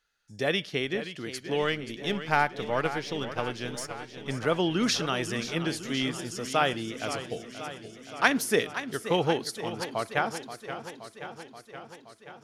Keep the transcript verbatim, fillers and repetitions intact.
dedicated, dedicated to exploring the impact of artificial intelligence in revolutionizing industries and society as a whole. I'm Sid, your co-host on this podcast.